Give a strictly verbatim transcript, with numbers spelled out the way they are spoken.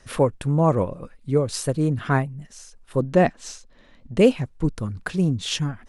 For tomorrow, your serene highness, for this, they have put on clean shirt